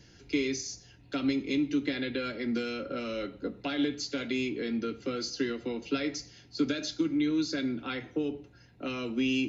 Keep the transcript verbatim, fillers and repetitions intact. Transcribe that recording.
case coming into Canada in the uh, pilot study in the first three or four flights. So that's good news, and I hope uh, we